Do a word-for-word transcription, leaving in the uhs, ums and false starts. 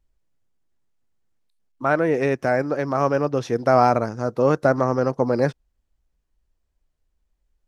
Mano, y, eh, está en, en más o menos doscientas barras. O sea, todos están más o menos como en eso.